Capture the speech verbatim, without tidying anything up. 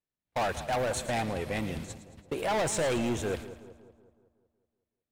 Parts L S family of engines. The L S A uses